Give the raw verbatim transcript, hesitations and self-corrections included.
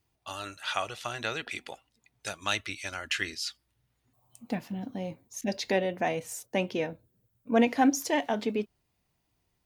on how to find other people that might be in our trees. Definitely. Such good advice. Thank you. When it comes to L G B T